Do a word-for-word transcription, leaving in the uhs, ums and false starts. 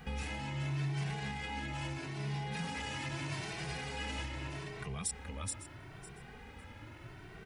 Класс, класс.